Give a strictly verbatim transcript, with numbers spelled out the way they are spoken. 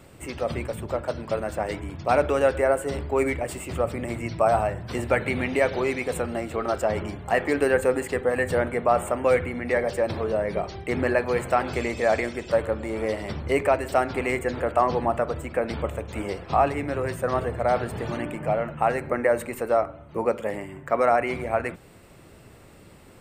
ICC trophy का सूखा खत्म करना चाहेगी। भारत दो हज़ार तेरह से कोई भी आईसीसी ट्रॉफी नहीं जीत पाया है। इस बार टीम इंडिया कोई भी कसर नहीं छोड़ना चाहेगी। आईपीएल दो हज़ार चौबीस के पहले चरण के बाद संभव टीम इंडिया का चयन हो जाएगा। टीम में लगभग स्थान के लिए खिलाड़ियों के तय कर दिए गए हैं। एक आध स्थान के लिए चयनकर्ताओं को माथापच्ची करनी पड़ सकती है। हाल ही में रोहित शर्मा से खराब रिश्ते होने के कारण हार्दिक पांड्या उसकी सजा भुगत रहे हैं। खबर आ रही है कि हार्दिक